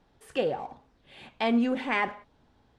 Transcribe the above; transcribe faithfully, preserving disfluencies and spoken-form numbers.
scale and you had